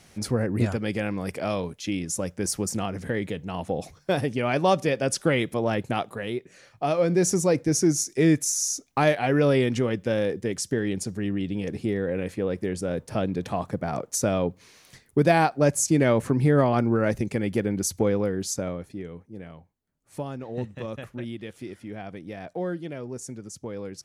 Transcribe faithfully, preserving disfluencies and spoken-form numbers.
where I read yeah. them again, I'm like, oh, geez, like this was not a very good novel. You know, I loved it. That's great, but like not great. Uh, and this is like, this is, it's, I, I really enjoyed the the experience of rereading it here. And I feel like there's a ton to talk about. So with that, let's, you know, from here on, we're, I think, going to get into spoilers. So if you, you know, fun old book, read if, if you haven't yet, or, you know, listen to the spoilers.